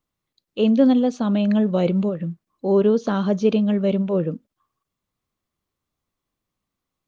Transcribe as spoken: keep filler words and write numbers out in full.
എന്ത് നല്ല സമയങ്ങൾ വരുമ്പോഴും, ഓരോ സാഹചര്യങ്ങൾ വരുമ്പോഴും